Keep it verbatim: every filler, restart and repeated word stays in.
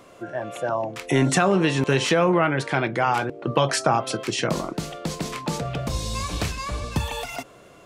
and film. In television, the showrunner's kind of God. The buck stops at the showrunner.